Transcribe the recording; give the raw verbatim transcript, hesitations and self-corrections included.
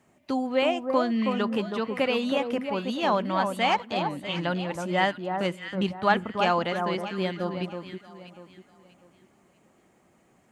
tuve con lo que yo creía que podía o no hacer en, en la universidad pues, virtual, porque ahora estoy estudiando virtual.